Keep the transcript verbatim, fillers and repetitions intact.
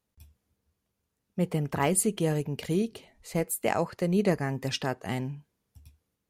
Mit dem Dreißigjährigen Krieg setzte auch der Niedergang der Stadt ein.